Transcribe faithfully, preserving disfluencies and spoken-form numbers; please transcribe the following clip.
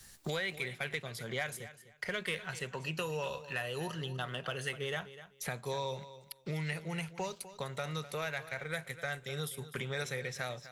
puede que le falte consolidarse. Creo que hace poquito hubo la de Hurlingham, me parece que era, sacó un, un spot contando todas las carreras que estaban teniendo sus primeros egresados.